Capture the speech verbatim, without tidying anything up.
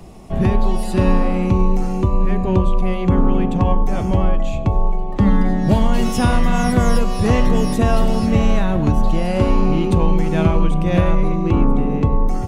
Pickles say pickles can't even really talk that much. One time I heard a pickle tell me I was gay. He told me that I was gay.